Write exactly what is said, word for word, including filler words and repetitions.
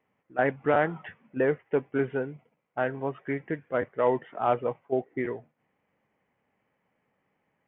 Leibbrandt left the prison and was greeted by crowds as a folk hero.